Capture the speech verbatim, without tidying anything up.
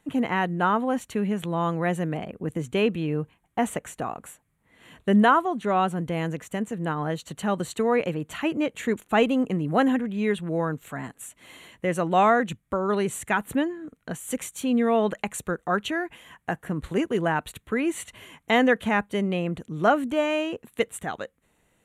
can add novelist to his long resume with his debut, Essex Dogs. The novel draws on Dan's extensive knowledge to tell the story of a tight-knit troop fighting in the Hundred Years' War in France. There's a large, burly Scotsman, a sixteen-year-old expert archer, a completely lapsed priest, and their captain named Loveday Fitztalbot.